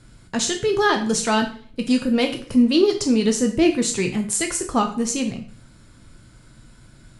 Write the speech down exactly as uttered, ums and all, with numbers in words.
I should be glad, Lestrade, if you could make it convenient to meet us at Baker Street at six o'clock this evening.